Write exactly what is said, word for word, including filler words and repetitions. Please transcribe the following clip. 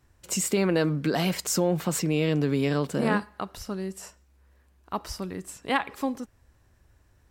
Het systeem en het blijft zo'n fascinerende wereld. Hè? Ja, absoluut. Absoluut. Ja, ik vond het